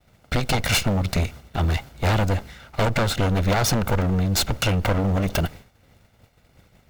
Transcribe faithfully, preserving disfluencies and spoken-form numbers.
B K Krishnamurthy ஆமே யார் அது? அவுட் ஹவுஸில் இருந்து வியாசன் குரலும் இன்ஸ்பெக்டரின் குரலும் ஒலித்தன.